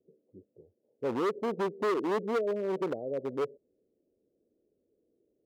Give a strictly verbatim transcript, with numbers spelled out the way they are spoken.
그리스도. 왜 그 그리스도의 의지하는 게 나아가지고 뭐